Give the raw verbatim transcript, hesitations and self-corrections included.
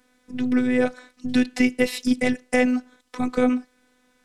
w a deux t f i l m point com